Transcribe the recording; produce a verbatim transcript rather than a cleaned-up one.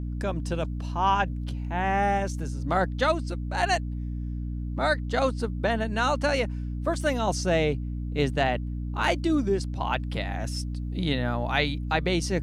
welcome to the podcast. This is Mark Joseph Bennett. Mark Joseph Bennett. And I'll tell you, first thing I'll say is that I do this podcast, you know, I, I basically